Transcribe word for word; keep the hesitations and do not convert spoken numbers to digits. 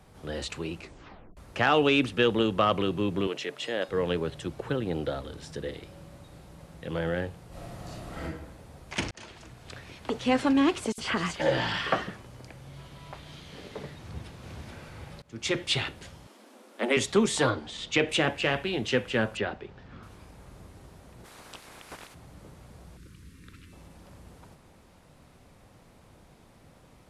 last week. Cal Weebs, Bill Blue, Bob Blue, Boo Blue, and Chip Chap are only worth two quillion dollars today. Am I right? Be careful, Max. It's hot. To Chip Chap and his two sons, Chip Chap Chappy and Chip Chap Choppy.